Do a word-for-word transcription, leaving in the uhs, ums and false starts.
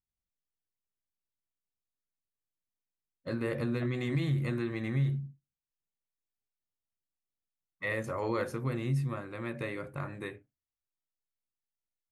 El de, el del Mini-Me, el del Mini-Me. Esa, oh, esa es buenísima, él le mete ahí bastante.